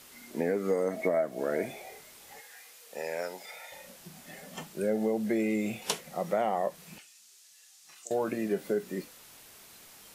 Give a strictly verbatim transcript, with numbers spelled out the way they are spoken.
near the driveway, and there will be about forty to fifty